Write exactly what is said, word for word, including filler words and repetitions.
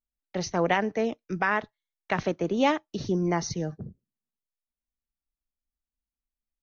restaurante, bar, cafetería y gimnasio.